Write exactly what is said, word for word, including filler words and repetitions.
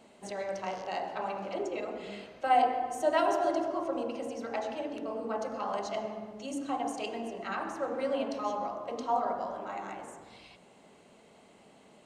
stereotype that I won't even get into. But, so that was really difficult for me because these were educated people who went to college, and these kind of statements and acts were really intolerable, intolerable in my eyes.